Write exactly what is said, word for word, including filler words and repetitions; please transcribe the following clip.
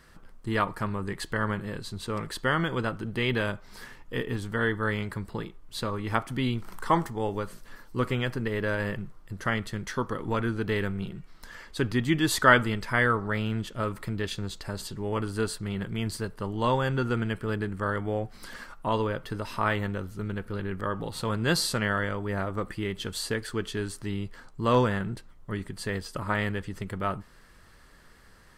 the outcome of the experiment is. And so an experiment without the data is very, very incomplete. So you have to be comfortable with looking at the data and, and trying to interpret what do the data mean. So did you describe the entire range of conditions tested? Well, what does this mean? It means that the low end of the manipulated variable all the way up to the high end of the manipulated variable. So in this scenario, we have a pH of six, which is the low end, or you could say it's the high end if you think about